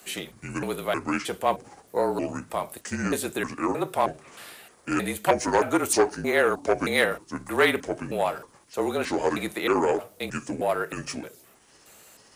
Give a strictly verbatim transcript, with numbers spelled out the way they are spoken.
machine, even with a vibration pump or a rotary pump. The key is that there's air in the pump, and these pumps are not good at sucking air, pumping air. They're great at pumping water. So we're going to show how to get the air out and get the water into it.